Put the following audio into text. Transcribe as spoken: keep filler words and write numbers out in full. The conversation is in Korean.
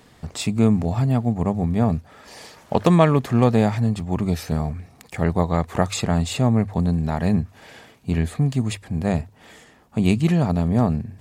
지금 뭐 하냐고 물어보면 어떤 말로 둘러대야 하는지 모르겠어요. 결과가 불확실한 시험을 보는 날엔 이를 숨기고 싶은데 얘기를 안 하면